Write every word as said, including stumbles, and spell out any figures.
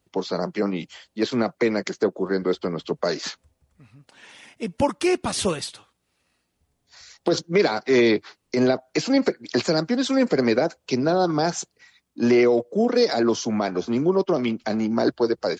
por sarampión y, y es una pena que esté ocurriendo esto en nuestro país. ¿Por qué pasó esto? Pues mira, eh, en la, es una, el sarampión es una enfermedad que nada más le ocurre a los humanos. Ningún otro animal puede padecer